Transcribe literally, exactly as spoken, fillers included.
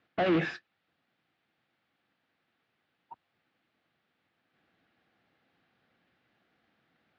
É isso.